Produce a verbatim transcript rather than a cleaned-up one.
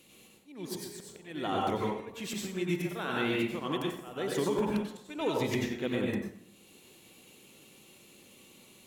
E nell'altro, ci sono i mediterranei che sono a metà strada e sono più pelosi tipicamente.